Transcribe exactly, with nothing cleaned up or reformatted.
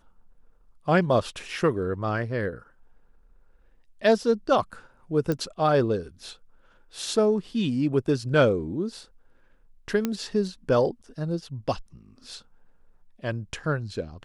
I must sugar my hair. As a duck with its eyelids, so he with his nose trims his belt and his buttons, and turns out